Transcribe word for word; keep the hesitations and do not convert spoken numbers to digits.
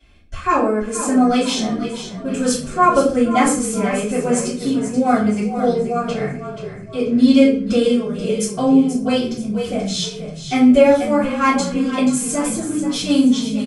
Power of assimilation, which was probably necessary if it was to keep warm in the cold water. It needed daily its own weight in fish, and therefore had to be incessantly changing